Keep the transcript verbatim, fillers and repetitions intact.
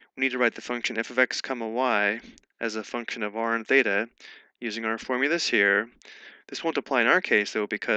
we need to write the function f of x comma y as a function of r and theta using our formulas here. This won't apply in our case though because